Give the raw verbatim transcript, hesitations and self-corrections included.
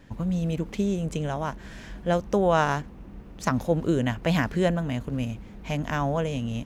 ก็มีมีทุกที่จริงๆแล้วอ่ะแล้วตัวสังคมอื่นอ่ะไปหาเพื่อนบ้างไหมคุณเมย์แฮงเอาท์อะไรอย่างงี้